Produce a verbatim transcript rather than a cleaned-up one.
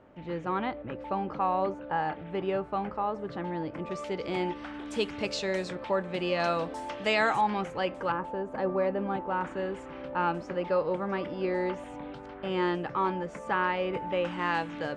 on it, make phone calls, uh, video phone calls, which I'm really interested in, take pictures, record video. They are almost like glasses. I wear them like glasses, um, so they go over my ears, and on the side they have the